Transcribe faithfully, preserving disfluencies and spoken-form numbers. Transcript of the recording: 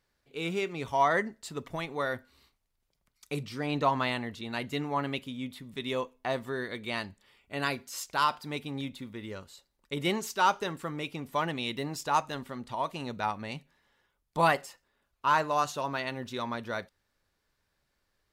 It hit me hard to the point where it drained all my energy and I didn't want to make a YouTube video ever again. And I stopped making YouTube videos. It didn't stop them from making fun of me. It didn't stop them from talking about me. But I lost all my energy, all my drive.